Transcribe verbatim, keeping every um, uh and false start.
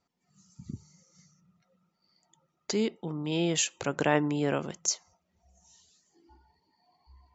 ты умеешь программировать